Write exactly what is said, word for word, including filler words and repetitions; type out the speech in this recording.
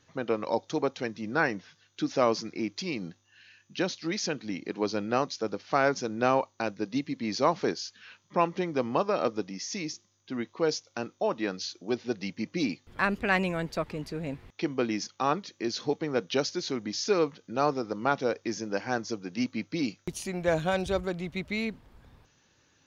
On October twenty-ninth, two thousand eighteen. Just recently, it was announced that the files are now at the D P P's office, prompting the mother of the deceased to request an audience with the D P P. I'm planning on talking to him. Kimberly's aunt is hoping that justice will be served now that the matter is in the hands of the D P P. It's in the hands of the D P P.